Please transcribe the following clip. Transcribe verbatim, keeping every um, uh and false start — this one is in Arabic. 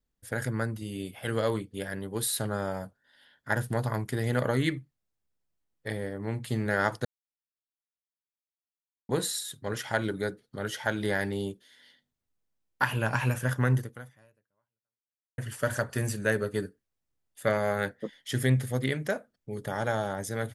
فراخ المندي حلوة قوي يعني. بص انا عارف مطعم كده هنا قريب، آه، ممكن اخدك. بص ملوش حل بجد، ملوش حل يعني. احلى احلى فراخ مندي تاكلها في حياتك. في الفرخة بتنزل دايبة كده. فشوف انت فاضي امتى وتعالى اعزمك.